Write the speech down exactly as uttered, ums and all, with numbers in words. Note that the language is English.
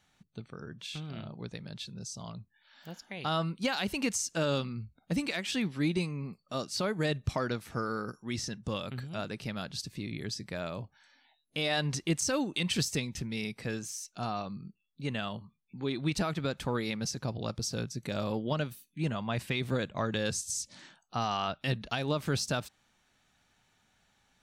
The Verge, mm. uh, where they mentioned this song. That's great. Um, yeah, I think it's. Um, I think actually reading. Uh, so I read part of her recent book mm-hmm. uh, that came out just a few years ago, and it's so interesting to me because, um, you know, we we talked about Tori Amos a couple episodes ago. One of you know my favorite artists, uh, and I love her stuff.